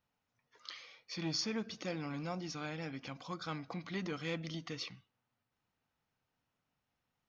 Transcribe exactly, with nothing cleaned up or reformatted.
C'est le seul hôpital dans le nord d'Israël avec un programme complet de réhabilitation.